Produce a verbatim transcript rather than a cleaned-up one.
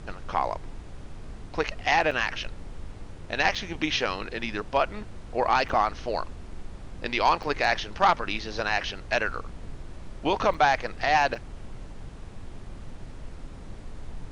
in a column. Click Add an Action. An action can be shown in either button or icon form. In the OnClick Action properties is an action editor. We'll come back and add